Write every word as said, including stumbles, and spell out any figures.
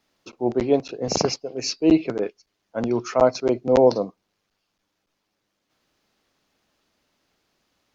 will begin to insistently speak of it, and you'll try to ignore them.